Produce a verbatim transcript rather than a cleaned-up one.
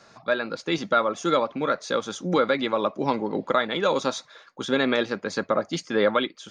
väljendas teisipäeval sügavat muret seoses uue vägivallapuhanguga Ukraina idaosas, kus venemeelsete separatistide ja valitsus